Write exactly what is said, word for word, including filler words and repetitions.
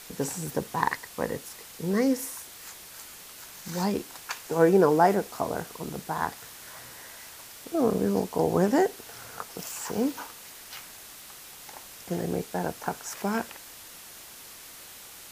This is the back, but it's nice white, or, you know, lighter color on the back. Oh, we will go with it. Let's see. Can I make that a tuck spot?